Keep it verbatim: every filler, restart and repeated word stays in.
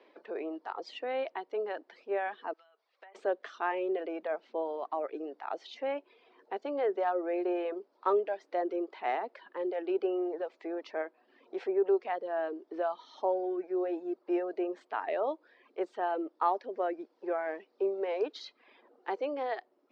to industry. I think that here have a better kind leader for our industry. I think that they are really understanding tech and leading the future. If you look at um, the whole U A E building style, it's um, out of uh, your image. I think uh,